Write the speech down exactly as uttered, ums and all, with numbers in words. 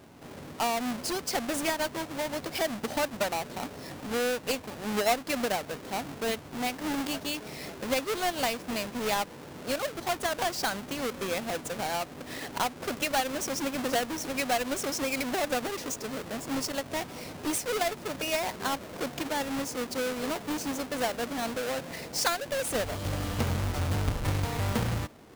जो छब्बीस ग्यारह को हुआ वो तो खैर बहुत बड़ा था, वो एक वॉर के बराबर था, बट मैं कहूँगी कि रेगुलर लाइफ में भी आप यू नो बहुत ज़्यादा अशांति होती है हर जगह। आप आप खुद के बारे में सोचने के बजाय दूसरों के बारे में सोचने के लिए बहुत ज़्यादा इंटरेस्टेड होते हैं। so, मुझे लगता है पीसफुल लाइफ होती है, आप खुद के बारे में सोचो, यू नो अपनी चीज़ों पर ज़्यादा ध्यान दो और शांति से रहो।